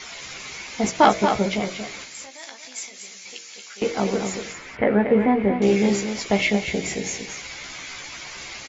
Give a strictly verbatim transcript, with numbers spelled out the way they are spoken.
As part of the project, seven artists have been picked to create artworks that represent the various special places.